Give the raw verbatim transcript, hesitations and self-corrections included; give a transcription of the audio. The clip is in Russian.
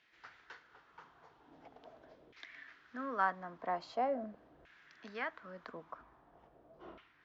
ну ладно прощаю я твой друг